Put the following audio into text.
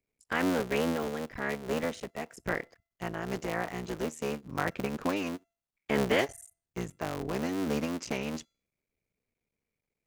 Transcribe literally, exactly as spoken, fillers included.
I'm Lorraine Nolan Card, leadership expert. And I'm Adara Angelucci, marketing queen. And this is the Women Leading Change